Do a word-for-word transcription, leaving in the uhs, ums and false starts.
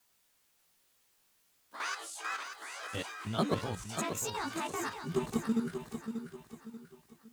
え、何のトーン？着信音変えたの。独特。